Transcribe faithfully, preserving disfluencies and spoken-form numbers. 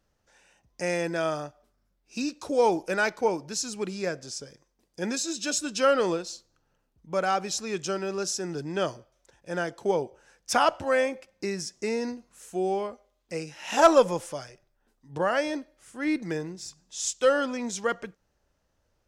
And uh, he quote, and I quote, this is what he had to say. And this is just a journalist, but obviously a journalist in the know. And I quote, Top Rank is in for a hell of a fight. Brian Friedman's Sterling's reputation.